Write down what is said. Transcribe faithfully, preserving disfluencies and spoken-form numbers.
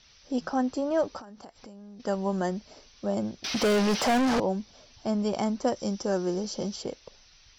He continued contacting the woman when they returned home and they entered into a relationship.